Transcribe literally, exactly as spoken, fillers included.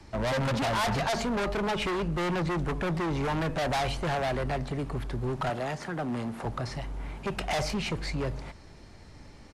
ਅੱਜ ਅਸੀਂ मोहतरमा शहीद बेनज़ीर भुट्टो के यौम पैदाइश के हवाले नाल जिहड़ी गुफ्तगू कर रहे हैं, साडा मेन फोकस है एक ऐसी शख्सियत